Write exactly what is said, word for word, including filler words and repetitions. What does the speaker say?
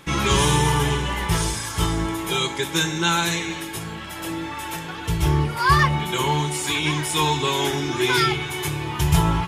Don't look at the night. You don't seem so lonely.